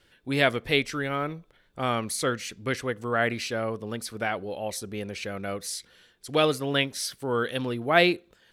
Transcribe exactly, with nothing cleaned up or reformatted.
We have a Patreon. Um, search Bushwick Variety Show. The links for that will also be in the show notes, as well as the links for Emily White,